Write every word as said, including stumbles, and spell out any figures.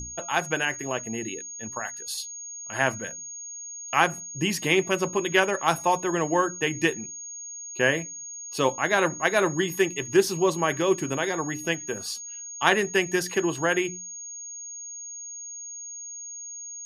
I've been acting like an idiot in practice. I have been. I've these game plans I'm putting together, I thought they were going to work. They didn't. Okay? So I got to I got to rethink. If this was my go-to, then I got to rethink this. I didn't think this kid was ready.